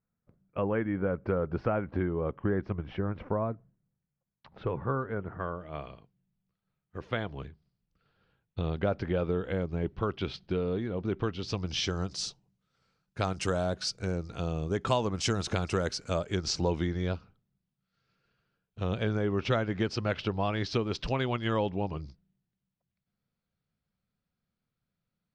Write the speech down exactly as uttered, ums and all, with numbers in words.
a lady that uh, decided to uh, create some insurance fraud. So her and her uh, her family uh, got together and they purchased, uh, you know, they purchased some insurance contracts, and uh, they call them insurance contracts uh, in Slovenia. Uh, and they were trying to get some extra money. So this twenty-one-year-old woman